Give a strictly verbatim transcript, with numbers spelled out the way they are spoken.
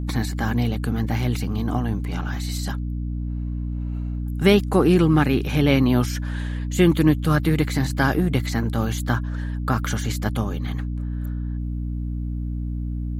tuhatyhdeksänsataaneljäkymmentä Helsingin olympialaisissa. Veikko Ilmari Helenius, syntynyt tuhatyhdeksänsataayhdeksäntoista, kaksosista toinen.